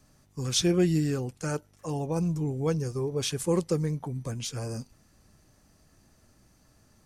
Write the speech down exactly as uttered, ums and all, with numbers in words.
La seva lleialtat al bàndol guanyador va ser fortament compensada.